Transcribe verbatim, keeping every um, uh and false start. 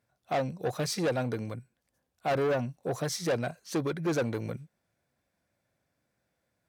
आं अखा सिजानांदोंमोन आरो आं अखा सिजाना जोबोद गोजांदोंमोन।